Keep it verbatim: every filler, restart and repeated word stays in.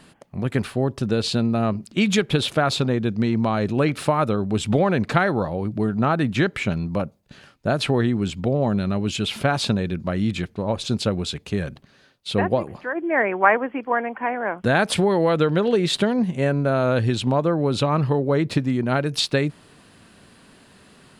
I'm looking forward to this. And um, Egypt has fascinated me. My late father was born in Cairo. We're not Egyptian, but that's where he was born, and I was just fascinated by Egypt since I was a kid. So That's what, extraordinary. Why was he born in Cairo? That's where well, they're Middle Eastern, and uh, his mother was on her way to the United States.